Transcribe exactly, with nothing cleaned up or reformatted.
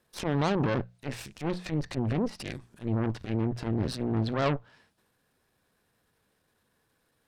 Just a reminder, if Josephines convinced you and you want to be an intern at Zoom as well,